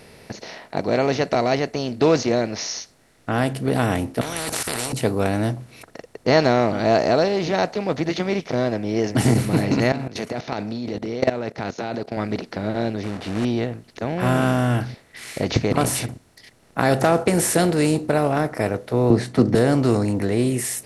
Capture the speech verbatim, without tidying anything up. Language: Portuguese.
Agora ela já tá lá, já tem doze anos. Ai, que... be- Ah, então é diferente agora, né? É, não, é- ela já tem uma vida de americana mesmo e tudo mais, né? Já tem a família dela, é casada com um americano hoje em dia, então Ah, é nossa. diferente. Ah, eu tava pensando em ir pra lá, cara. Eu tô estudando inglês,